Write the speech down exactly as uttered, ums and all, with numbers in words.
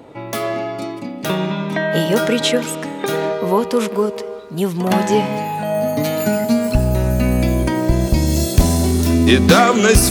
Ее прическа вот уж год не в моде. И давность